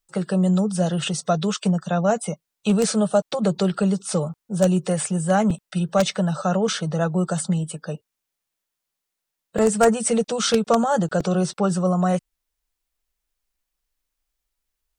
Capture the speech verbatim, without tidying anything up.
несколько минут зарывшись в подушки на кровати и высунув оттуда только лицо, залитое слезами, перепачкано хорошей дорогой косметикой. Производители туши и помады, которые использовала моя